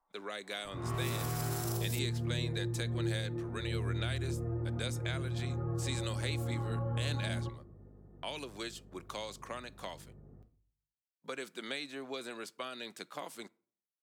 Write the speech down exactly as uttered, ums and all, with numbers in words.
the right guy on the stand, and he explained that Tequin had perennial rhinitis, a dust allergy, seasonal hay fever, and asthma, all of which would cause chronic coughing. But if the major wasn't responding to coughing